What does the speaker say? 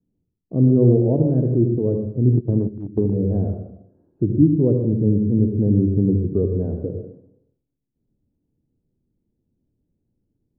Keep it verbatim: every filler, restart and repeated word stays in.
Unreal will automatically select any dependencies they may have, so deselecting things in this menu can lead to broken assets.